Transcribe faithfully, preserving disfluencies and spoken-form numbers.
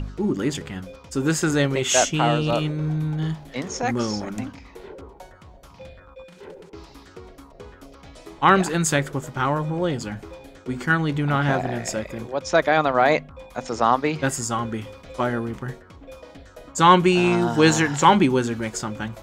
Ooh, laser cam. So this is a machine insects, moon. I think. Arms yeah. insect with the power of a laser. We currently do not okay. have an insect in. What's that guy on the right? That's a zombie? That's a zombie. Fire Reaper. Zombie uh... wizard. Zombie wizard makes something.